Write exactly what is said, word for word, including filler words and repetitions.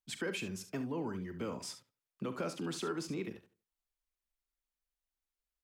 subscriptions, and lowering your bills. No customer service needed.